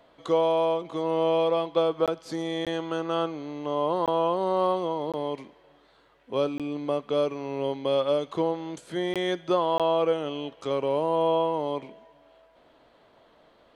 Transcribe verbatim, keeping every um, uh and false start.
رقبتي من النار والمقر معكم في دار القرار.